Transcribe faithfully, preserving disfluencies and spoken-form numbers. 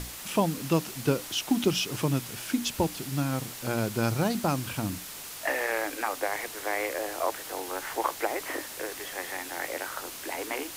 van dat de scooters van het fietspad naar uh, de rijbaan gaan? Uh, nou, daar hebben wij uh, altijd al uh, voor gepleit. Uh, dus wij zijn daar erg uh, blij mee.